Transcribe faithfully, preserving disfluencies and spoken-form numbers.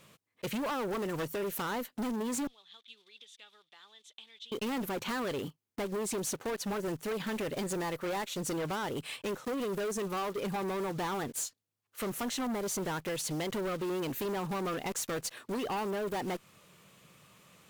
If you are a woman over thirty-five, magnesium will help you rediscover balance, energy, and vitality. Magnesium supports more than three hundred enzymatic reactions in your body, including those involved in hormonal balance. From functional medicine doctors to mental well-being and female hormone experts, we all know that magnesium